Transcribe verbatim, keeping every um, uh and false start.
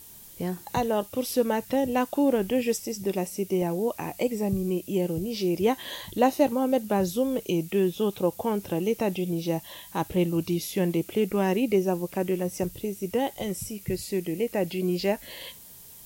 Bien. Alors, pour ce matin, la Cour de justice de la CEDEAO a examiné hier au Nigeria l'affaire Mohamed Bazoum et deux autres contre l'État du Niger. Après l'audition des plaidoiries des avocats de l'ancien président ainsi que ceux de l'État du Niger,